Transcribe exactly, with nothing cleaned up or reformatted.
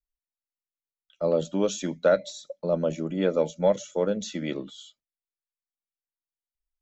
A les dues ciutats, la majoria dels morts foren civils.